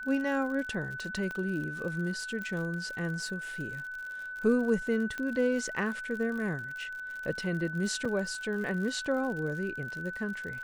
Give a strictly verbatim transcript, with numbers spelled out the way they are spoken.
We now return to take leave of Mister Jones and Sophia, who, within two days after their marriage, attended Mister Western and Mister Allworthy into the country.